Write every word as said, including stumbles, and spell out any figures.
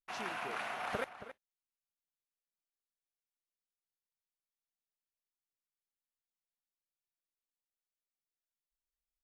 cinque, tre, tre.